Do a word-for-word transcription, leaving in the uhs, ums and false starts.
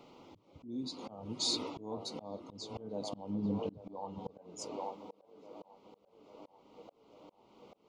Louis Kahnt's works are considered as monumental beyond modernism.